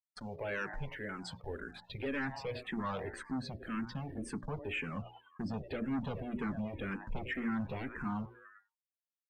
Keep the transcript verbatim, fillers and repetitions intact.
by our Patreon supporters. To get access to our exclusive content and support the show, visit w w w dot patreon dot com